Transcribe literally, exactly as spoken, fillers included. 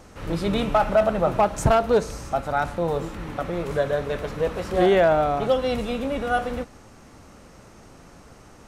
V C D empat berapa nih Bang? empat seratus. empat seratus. Hmm. Tapi udah ada grepes-grepesnya. Iya. Ini kalau kayak gini-gini diterapin juga.